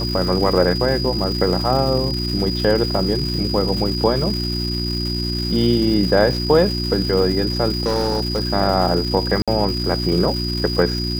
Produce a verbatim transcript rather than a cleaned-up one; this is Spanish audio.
podemos guardar el juego más relajado, muy chévere también, un juego muy bueno. Y ya después pues yo di el salto pues al Pokémon Platino, que pues